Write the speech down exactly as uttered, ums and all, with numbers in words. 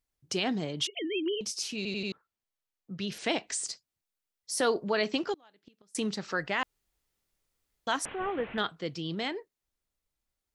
damage and they need to be fixed. So what I think a lot of people seem to forget, cholesterol is not the demon.